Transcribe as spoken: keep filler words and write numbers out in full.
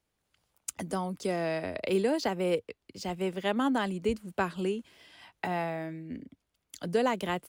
Donc, euh, et là, j'avais, j'avais vraiment dans l'idée de vous parler euh, de la grat-